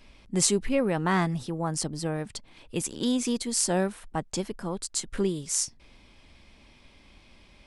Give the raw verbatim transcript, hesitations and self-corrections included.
The superior man, he once observed, is easy to serve but difficult to please.